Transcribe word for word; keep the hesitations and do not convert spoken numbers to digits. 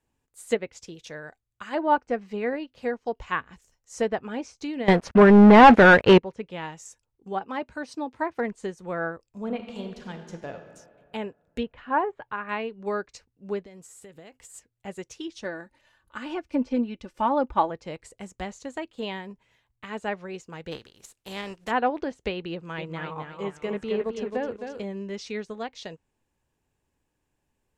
civics teacher, I walked a very careful path so that my students were never able to guess what my personal preferences were when it came time to vote. And because I worked within civics as a teacher, I have continued to follow politics as best as I can as I've raised my babies. And that oldest baby of mine now, now is going to be able to vote in this year's election.